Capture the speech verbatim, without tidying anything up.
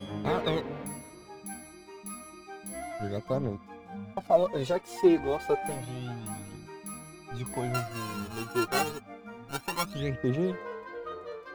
Uh-oh. Exatamente. Já que você gosta assim de, de coisas de medieval, você gosta de R P G?